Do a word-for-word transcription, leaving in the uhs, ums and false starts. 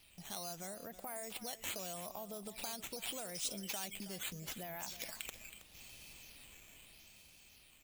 however, requires wet soil, although the plants will flourish in dry conditions thereafter.